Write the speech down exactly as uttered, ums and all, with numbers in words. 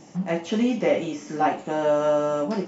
actually there is like a what you